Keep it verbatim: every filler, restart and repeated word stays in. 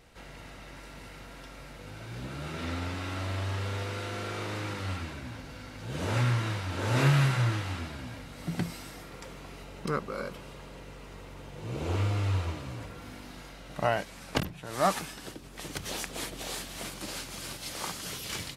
Not bad. Alright, shut it up.